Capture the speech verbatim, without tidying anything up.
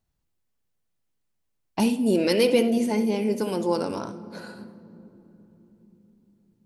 哎，你们那边地三鲜是这么做的吗？